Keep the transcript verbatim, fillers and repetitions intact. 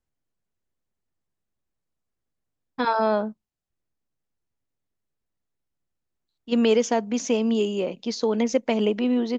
हाँ, ये मेरे साथ भी सेम यही है कि सोने से पहले भी म्यूजिक